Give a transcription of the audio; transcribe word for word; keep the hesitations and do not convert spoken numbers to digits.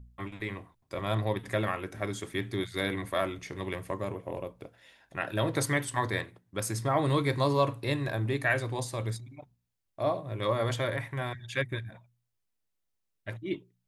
عاملينه تمام. هو بيتكلم عن الاتحاد السوفيتي وازاي المفاعل تشيرنوبل انفجر والحوارات ده. انا لو انت سمعته اسمعه تاني، بس اسمعه من وجهة نظر ان امريكا عايزه توصل رساله. اه اللي هو يا باشا احنا شايف. اكيد.